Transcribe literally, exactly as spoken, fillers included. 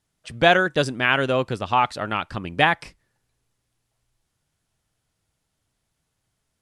better. Doesn't matter, though, because the Hawks are not coming back.